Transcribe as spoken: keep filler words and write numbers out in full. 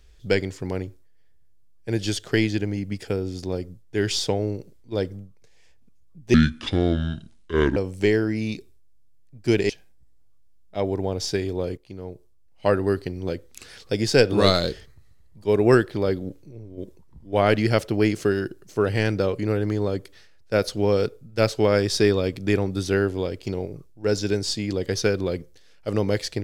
begging for money. And it's just crazy to me because, like, they're so, like, they come at a very good age. I would want to say, like, you know, hard working, like, like you said, like, right. Go to work. Like, why do you have to wait for, for a handout? You know what I mean? Like, that's what, that's why I say, like, they don't deserve, like, you know, residency. Like I said, like, I have no Mexican